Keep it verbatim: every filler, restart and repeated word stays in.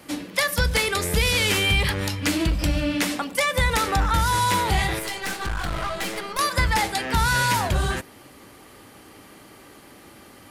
That's what they don't see. Mm-mm. I'm dancing on my own. Dancing on my own. I'll make the moves as I go.